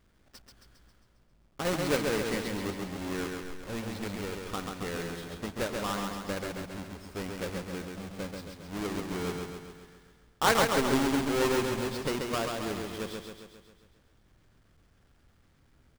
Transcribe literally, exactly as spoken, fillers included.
I think he's got a better chance of rookie of the year. I think he's going to get a ton of carries. I think that line's better than people think. I think the defense is really good. I don't believe in Borders in his tape last year was just